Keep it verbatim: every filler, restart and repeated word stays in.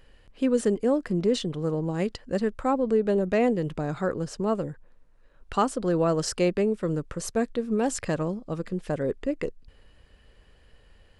He was an ill-conditioned little mite that had probably been abandoned by a heartless mother, possibly while escaping from the prospective mess kettle of a Confederate picket.